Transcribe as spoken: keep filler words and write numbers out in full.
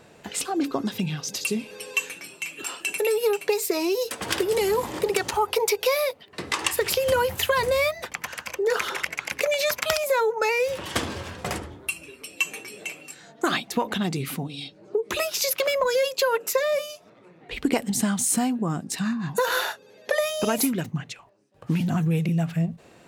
It's like we've got nothing else to do. I know you're busy, but you know, I'm going to get a parking ticket. It's actually life-threatening. Can you just please help me? Right, what can I do for you? Well, please just give me my H R T. People get themselves so worked out. Uh, please. But I do love my job. I mean, I really love it.